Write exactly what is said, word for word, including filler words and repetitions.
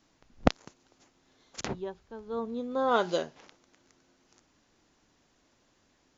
я сказал не надо